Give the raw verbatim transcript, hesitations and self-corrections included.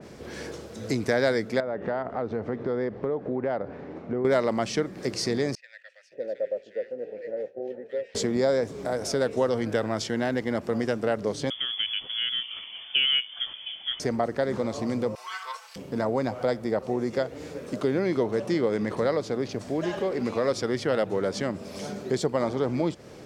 Instalar el C L A D acá a los efectos de procurar lograr la mayor excelencia en la capacitación de funcionarios públicos, posibilidad de hacer acuerdos internacionales que nos permitan traer docentes, embarcar el conocimiento público en las buenas prácticas públicas y con el único objetivo de mejorar los servicios públicos y mejorar los servicios a la población. Eso para nosotros es muy